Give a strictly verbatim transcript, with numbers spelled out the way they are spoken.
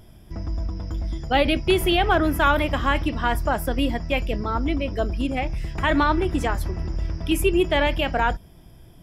वहीं deputy CM Arun Sao ने कहा कि भाजपा सभी हत्या के मामले में गंभीर है, हर मामले की जांच होगी, किसी भी तरह के अपराध